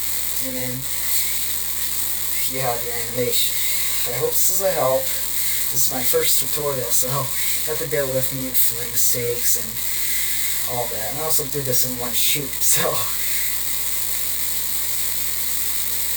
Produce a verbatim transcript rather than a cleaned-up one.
and then you have your animation. So I hope this is a help. This is my first tutorial, so you have to bear with me for mistakes and all that. And I also did this in one shoot, so